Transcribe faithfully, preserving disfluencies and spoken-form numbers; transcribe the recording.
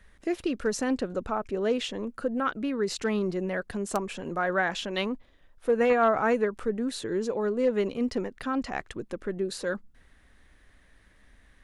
Fifty percent of the population could not be restrained in their consumption by rationing, for they are either producers or live in intimate contact with the producer.